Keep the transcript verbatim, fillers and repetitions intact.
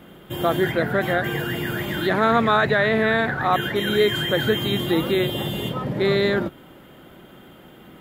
काफ़ी ट्रैफिक है। यहाँ हम आज आए हैं आपके लिए एक स्पेशल चीज़ लेके कि